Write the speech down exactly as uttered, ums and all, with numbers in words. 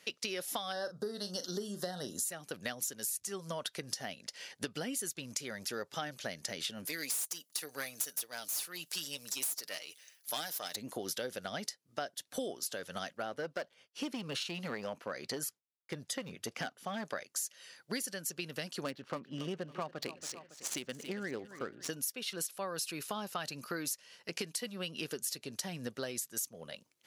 A fire burning at Lee Valley, south of Nelson, is still not contained. The blaze has been tearing through a pine plantation on very steep terrain since around three p.m. yesterday. Firefighting caused overnight, but paused overnight rather, but heavy machinery operators continue to cut fire breaks. Residents have been evacuated from eleven properties. Seven aerial crews and specialist forestry firefighting crews are continuing efforts to contain the blaze this morning.